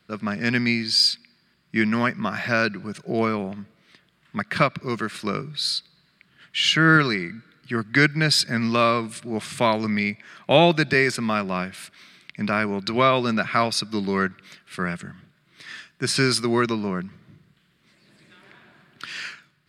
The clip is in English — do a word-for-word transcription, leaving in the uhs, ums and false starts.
of my enemies. You anoint my head with oil. My cup overflows. Surely your goodness and love will follow me all the days of my life, and I will dwell in the house of the Lord forever. This is the word of the Lord.